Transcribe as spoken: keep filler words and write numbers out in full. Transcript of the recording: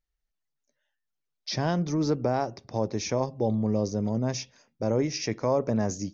چند روز بعد پادشاه با ملازمانش برای شکار به نزدیکی